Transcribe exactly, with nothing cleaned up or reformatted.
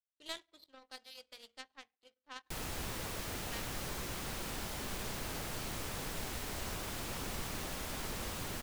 फिलहाल कुछ लोगों का जो ये तरीका था, ट्रिक था,